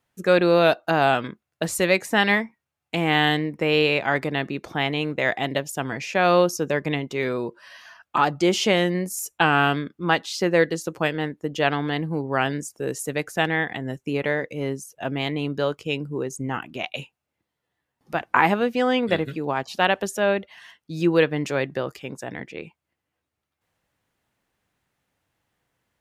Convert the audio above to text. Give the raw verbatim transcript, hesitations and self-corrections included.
go to a um, a civic center, and they are going to be planning their end of summer show. So they're going to do auditions. Um, much to their disappointment, the gentleman who runs the civic center and the theater is a man named Bill King, who is not gay. But I have a feeling that mm-hmm. if you watched that episode, you would have enjoyed Bill King's energy.